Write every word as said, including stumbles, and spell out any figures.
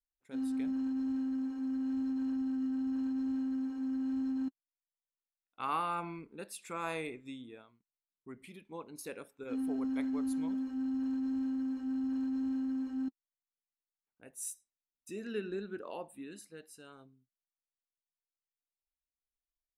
Try this again. Um, let's try the um, repeated mode instead of the forward backwards mode. That's still a little bit obvious. Let's um